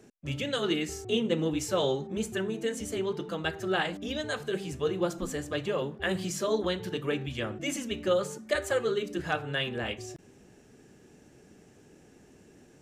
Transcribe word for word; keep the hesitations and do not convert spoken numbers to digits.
Did you know this? In the movie Soul, Mister Mittens is able to come back to life even after his body was possessed by Joe, and his soul went to the great beyond. This is because cats are believed to have nine lives.